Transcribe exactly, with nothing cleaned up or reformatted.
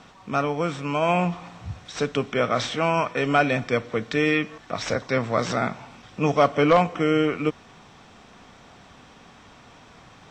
Malheureusement, cette opération est mal interprétée par certains voisins. Nous rappelons que le